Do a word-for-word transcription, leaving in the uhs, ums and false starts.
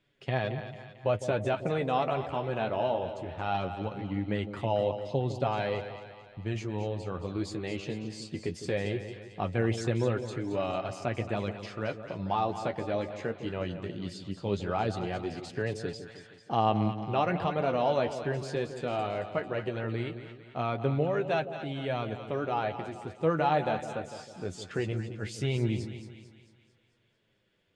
Can, but, uh, definitely not uncommon at all to have what you may call closed-eye visuals or hallucinations, you could say, uh, very similar to, uh, a psychedelic trip, a mild psychedelic trip, you know, you you s you close your eyes and you have these experiences. Um, not uncommon at all, I experience it, uh, quite regularly. Uh, the more that the, uh, the third eye 'cause it's the third eye that's that's that's creating or seeing these